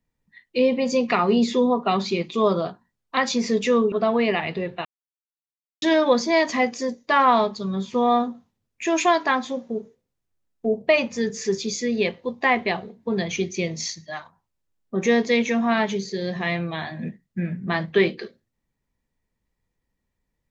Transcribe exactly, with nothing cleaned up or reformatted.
因为毕竟搞艺术或搞写作的，啊，其实就不到未来，对吧？是我现在才知道怎么说，就算当初不不被支持，其实也不代表我不能去坚持啊。我觉得这句话其实还蛮，嗯，蛮对的。